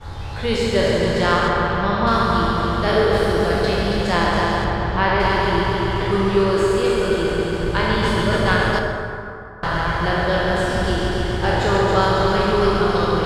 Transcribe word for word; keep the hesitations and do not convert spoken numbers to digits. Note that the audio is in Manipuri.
ꯈ꯭ꯔꯤꯁꯇ ꯄꯨꯖꯥ ꯃꯃꯥꯡꯒꯤ ꯇꯔꯨꯛꯁꯨꯕ ꯆꯍꯤꯆꯥꯗ ꯚꯥꯔꯠꯀꯤ ꯒꯨꯟꯌꯣ ꯁꯦꯝꯕꯒꯤ ꯑꯅꯤꯁꯨꯕ ꯇꯥꯡꯀꯛꯇ ꯂꯝꯗꯝ ꯑꯁꯤꯒꯤ ꯑꯆꯧꯕ ꯃꯌꯣꯜ ꯑꯃ